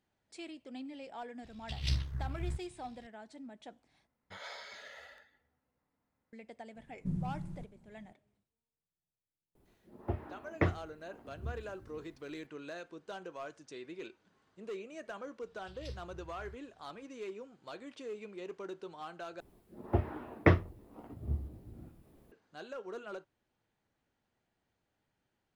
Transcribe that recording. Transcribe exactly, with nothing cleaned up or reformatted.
புதுச்சேரி துணைநிலை ஆளுநருமான தமிழிசை சவுந்தரராஜன் மற்றும் உள்ளிட்ட தலைவர்கள் வாழ்த்து தெரிவித்துள்ளனர். தமிழக ஆளுநர் பன்வாரிலால் புரோஹித் வெளியிட்டுள்ள புத்தாண்டு வாழ்த்து செய்தியில், இந்த இனிய தமிழ் புத்தாண்டு நமது வாழ்வில் அமைதியையும் மகிழ்ச்சியையும் ஏற்படுத்தும் ஆண்டாக நல்ல உடல் நல